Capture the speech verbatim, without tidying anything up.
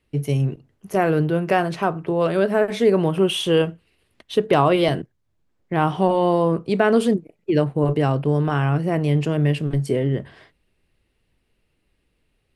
已经在伦敦干的差不多了，因为他是一个魔术师，是表演，然后一般都是年底的活比较多嘛，然后现在年终也没什么节日，